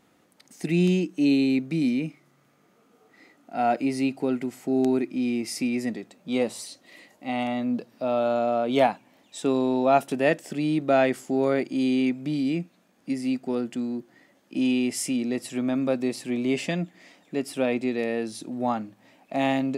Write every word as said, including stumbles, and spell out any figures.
three A B uh, is equal to four A C, isn't it? Yes. And uh, yeah, so after that three by four A B is equal to A C. Let's remember this relation. Let's write it as one. And